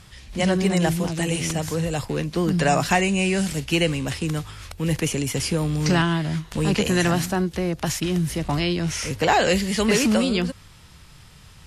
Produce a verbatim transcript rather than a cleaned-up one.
ya no tienen la fortaleza pues de la juventud. Uh-huh. Trabajar en ellos requiere, me imagino, una especialización muy claro. Muy hay intensa. Que tener bastante paciencia con ellos. Eh, claro, es que son bebitos. Es un niño.